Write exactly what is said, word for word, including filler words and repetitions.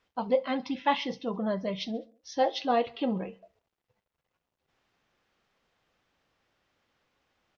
of the anti-fascist organisation Searchlight Cymru.